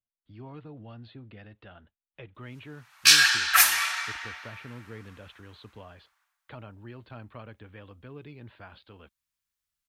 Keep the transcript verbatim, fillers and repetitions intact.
You're the ones who get it done. At Grainger, we're here for you with professional-grade industrial supplies. Count on real-time product availability and fast delivery.